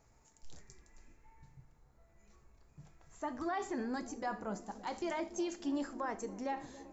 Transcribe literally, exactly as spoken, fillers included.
Согласен, но тебя просто оперативки не хватит для